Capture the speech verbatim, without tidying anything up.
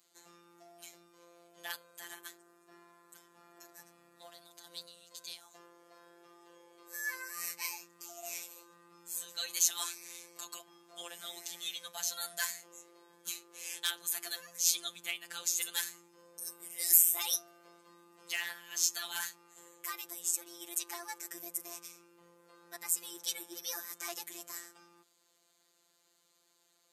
だったら俺のために生きてよ。すごいでしょ、ここ俺のお気に入りの場所なんだ。あの魚、シノみたいな顔してるな。うるさい。じゃあ明日は彼と一緒にいる時間は格別で、私に生きる意味を与えてくれた。